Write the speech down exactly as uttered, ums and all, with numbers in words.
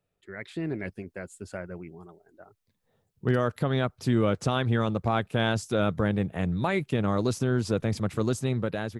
direction. And I think that's the side that we want to land on. We are coming up to uh, time here on the podcast, uh, Brandon and Mike, and our listeners. Uh, thanks so much for listening. But as we